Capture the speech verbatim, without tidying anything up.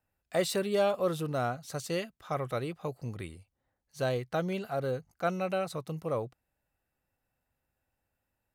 ऐश्वर्या अर्जुनआ सासे भारतारि फावखुंग्रि जाय तामिल आरो कन्नाड़ा सावथुनफोराव फाव खालामो।